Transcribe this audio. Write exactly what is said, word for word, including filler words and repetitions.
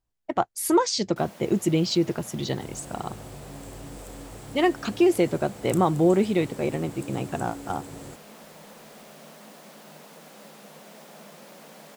やっぱスマッシュとかって打つ練習とかするじゃないですか。で、なんか下級生とかって、まあ、ボール拾いとかやらないといけないから、